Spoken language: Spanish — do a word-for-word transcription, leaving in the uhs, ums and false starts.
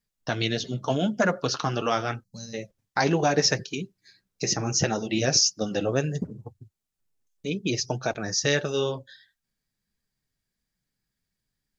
También es muy común, pero pues cuando lo hagan puede... Hay lugares aquí que se llaman senadurías donde lo venden, ¿sí? Y es con carne de cerdo.